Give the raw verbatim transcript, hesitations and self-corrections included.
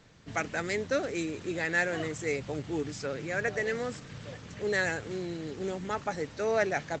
departamento y, y ganaron ese concurso. Y ahora tenemos una, un, unos mapas de todas las capitales